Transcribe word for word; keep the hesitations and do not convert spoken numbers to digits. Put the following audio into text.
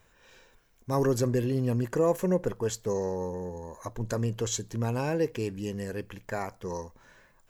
Mauro Zamberlini al microfono per questo appuntamento settimanale che viene replicato